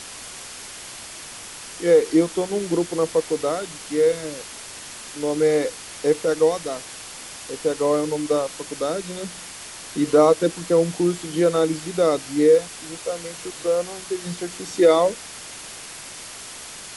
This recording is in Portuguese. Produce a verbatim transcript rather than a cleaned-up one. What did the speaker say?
É, eu tô num grupo na faculdade que é, o nome é F H O Data. F H O é o nome da faculdade, né? E Data é porque é um curso de análise de dados, e é justamente usando a inteligência artificial